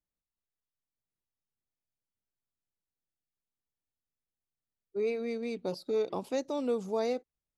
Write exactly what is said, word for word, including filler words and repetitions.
Oui, oui, oui, parce que en fait, on ne voyait